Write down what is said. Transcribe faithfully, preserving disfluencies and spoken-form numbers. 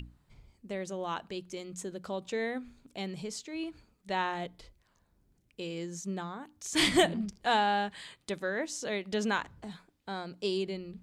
there's a lot baked into the culture and the history that is not mm-hmm. uh, diverse or does not um, aid in